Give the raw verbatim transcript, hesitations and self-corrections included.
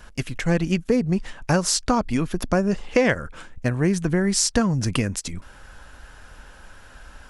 If you try to evade me, I'll stop you if it's by the hair, and raise the very stones against you.